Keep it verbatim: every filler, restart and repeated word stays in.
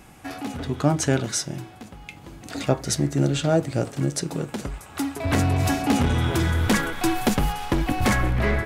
Du, ganz ehrlich, Sven, ich glaube, das mit deiner Scheidung hat dir nicht so gut getan.